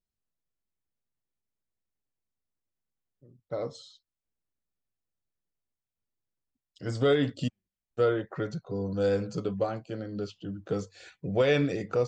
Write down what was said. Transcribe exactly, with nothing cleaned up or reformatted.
That's it's very key, very critical, man, to the banking industry because when a customer